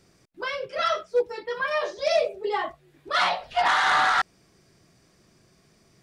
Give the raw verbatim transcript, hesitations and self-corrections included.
Майнкрафт, сука, это моя жизнь, блядь! Майнкрафт!